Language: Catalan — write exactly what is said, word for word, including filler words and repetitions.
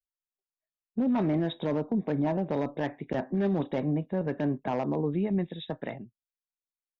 Normalment es troba acompanyada de la pràctica mnemotècnica de cantar la melodia mentre s'aprèn.